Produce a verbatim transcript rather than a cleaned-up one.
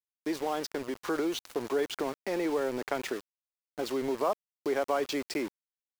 These wines can be produced from grapes grown anywhere in the country. As we move up, we have I G T,